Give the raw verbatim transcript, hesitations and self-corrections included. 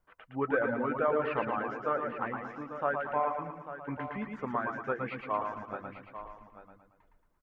wurde er moldauischer Meister im Einzelzeitfahren und Vizemeister im Straßenrennen.